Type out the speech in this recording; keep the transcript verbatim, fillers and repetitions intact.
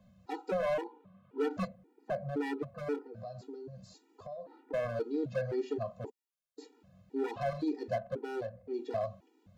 After all, rapid technological advancements call for a new generation of professionals who are highly adaptable and agile.